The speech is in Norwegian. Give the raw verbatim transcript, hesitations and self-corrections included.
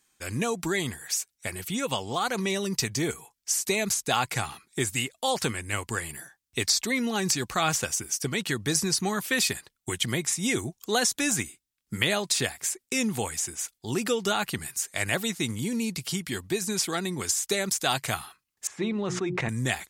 The no-brainers. And if you have a lot of mailing to do, Stamps dot com is the ultimate no-brainer. It streamlines your processes to make your business more efficient, which makes you less busy. Mail checks, invoices, legal documents, and everything you need to keep your business running with Stamps dot com. Seamlessly connect